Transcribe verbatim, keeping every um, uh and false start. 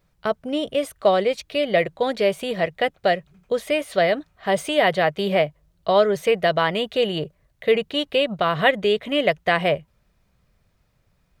अपनी इस कॉलेज के लड़कों जैसी हरकत पर, उसे स्वयं हँसी आ जाती है, और उसे दबाने के लिए, खिड़की के बाहर देखने लगता है